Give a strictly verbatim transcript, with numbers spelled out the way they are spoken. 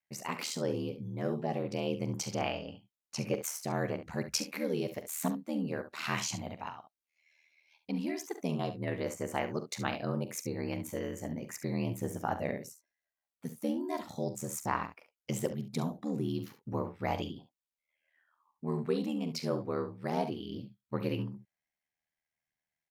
There's actually no better day than today to get started, particularly if it's something you're passionate about. And here's the thing I've noticed as I look to my own experiences and the experiences of others. The thing that holds us back is that we don't believe we're ready. We're waiting until we're ready. We're getting